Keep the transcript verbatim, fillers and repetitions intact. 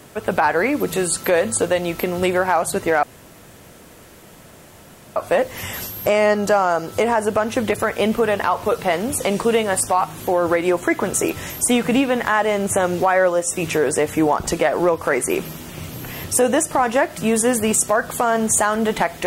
with a battery, which is good. So then you can leave your house with your outfit. And um, it has a bunch of different input and output pins, including a spot for radio frequency. So you could even add in some wireless features if you want to get real crazy. So this project uses the SparkFun sound detector